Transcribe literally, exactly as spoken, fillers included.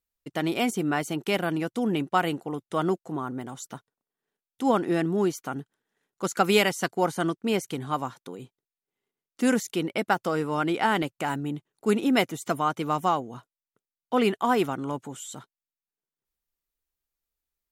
Itäni ensimmäisen kerran jo tunnin parin kuluttua nukkumaan menosta. Tuon yön muistan, koska vieressä kuorsannut mieskin havahtui. Tyrskin epätoivoani äänekkäämmin kuin imetystä vaativa vauva. Olin aivan lopussa.